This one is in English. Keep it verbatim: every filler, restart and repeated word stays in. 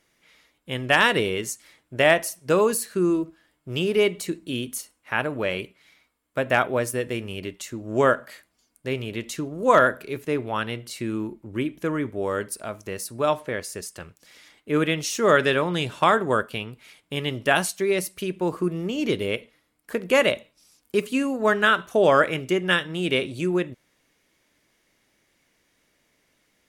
And that is that those who needed to eat had a way, but that was that they needed to work. They needed to work if they wanted to reap the rewards of this welfare system. It would ensure that only hardworking and industrious people who needed it could get it. If you were not poor and did not need it, you would